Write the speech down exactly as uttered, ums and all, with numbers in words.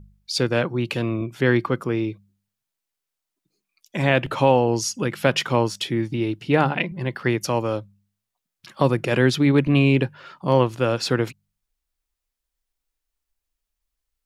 so that we can very quickly add calls, like fetch calls to the A P I, and it creates all the all the getters we would need, all of the sort of